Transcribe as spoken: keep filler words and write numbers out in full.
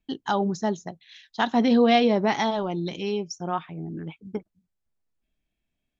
او مسلسل. مش عارفه دي هوايه بقى ولا ايه بصراحه، يعني انا بحب.